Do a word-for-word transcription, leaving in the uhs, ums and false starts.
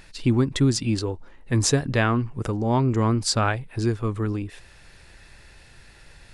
He went to his easel and sat down with a long-drawn sigh as if of relief.